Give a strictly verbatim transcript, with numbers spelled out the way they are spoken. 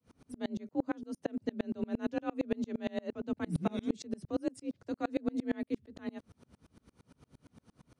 Będzie kucharz dostępny, będą menadżerowie, będziemy do Państwa oczywiście dyspozycji. Ktokolwiek będzie miał jakieś pytania.